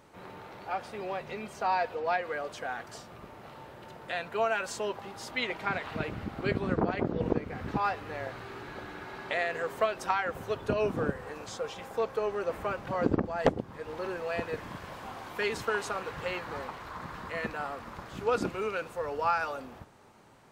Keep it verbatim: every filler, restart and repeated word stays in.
actually went inside the light rail tracks. And going at a slow speed, it kind of like wiggled her bike a little bit, got caught in there. And her front tire flipped over, and so she flipped over the front part of the bike and literally landed face first on the pavement. And um, she wasn't moving for a while, and